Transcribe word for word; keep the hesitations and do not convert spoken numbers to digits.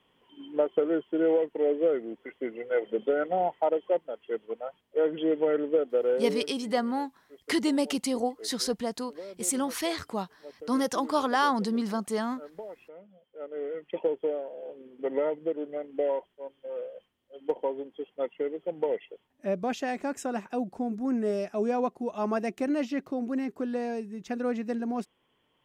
مسئله سریع وقت razay bu piştî Genève de bêhna herekat neçêbûne. Yek jî mailve dere. Il y avait évidemment que des mecs hétéros sur ce plateau. Et c'est l'enfer, quoi. D'en être encore là en deux mille vingt et un. باشه اکاک صالح او کمبون او یا وکو آماده کردن جه کمبونه کل چند روزی دن لماس